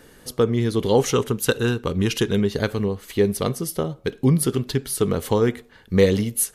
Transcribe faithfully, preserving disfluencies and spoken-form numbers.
Was bei mir hier so draufsteht auf dem Zettel, bei mir steht nämlich einfach nur vierundzwanzigster mit unseren Tipps zum Erfolg, mehr Leads